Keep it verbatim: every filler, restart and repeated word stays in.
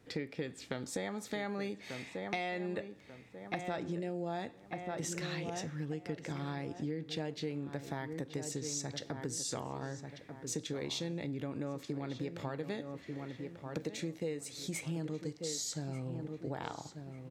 two kids from Sam's family, from Sam's and family, from Sam's I thought, you know what? I thought this guy is a really good guy. You're judging the fact that this is such a bizarre situation, and you don't know if you want to be a part of it. But the truth is, he's handled it so well.